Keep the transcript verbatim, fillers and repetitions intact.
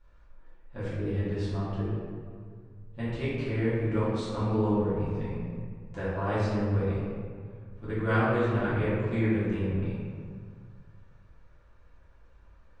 after they had dismounted. And take care you don't stumble over anything that lies in your way, for the ground is not yet cleared of the enemy.